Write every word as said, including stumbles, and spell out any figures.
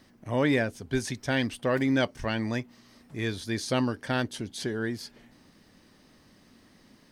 Oh, yeah, it's a busy time starting up finally is the summer concert series.